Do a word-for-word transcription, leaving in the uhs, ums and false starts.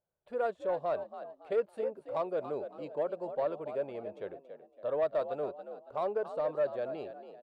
పృథ్వీరాజ్ చౌహాన్ ఖేత్ సింగ్ ఖాంగర్ ను ఈ కోటకు పాలకుడిగా నియమించాడు. తరువాత అతను ఖాంగర్ సామ్రాజ్యాన్ని